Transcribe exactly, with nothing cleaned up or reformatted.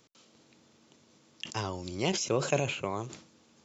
а у меня все хорошо